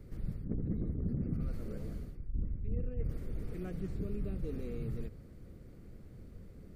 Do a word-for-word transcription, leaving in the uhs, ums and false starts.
Per la gestualità delle, delle